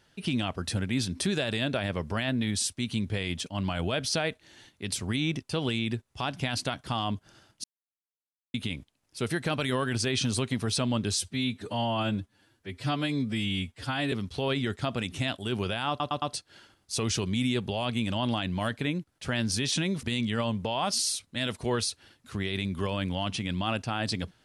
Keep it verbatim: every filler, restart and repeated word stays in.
speaking opportunities. And to that end, I have a brand new speaking page on my website. It's read to lead podcast dot com speaking. So if your company or organization is looking for someone to speak on becoming the kind of employee your company can't live without, social media, blogging, and online marketing, transitioning, being your own boss, and of course, creating, growing, launching, and monetizing a